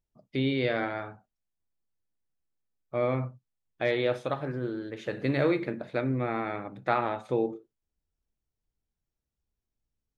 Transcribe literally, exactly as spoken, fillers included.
في اه آه، هي الصراحة اللي شدني قوي كانت أفلام آه، بتاع ثور.